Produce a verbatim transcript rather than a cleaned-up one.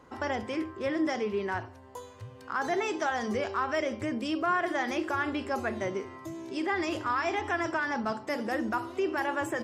அம்பரத்தில் எழுந்தருளினார். அதனைத் தொடர்ந்து அவருக்கு தீபாராதனை காண்பிக்கப்பட்டது. இதனை ஆயிரக்கணக்கான பக்தர்கள் பக்தி பரவச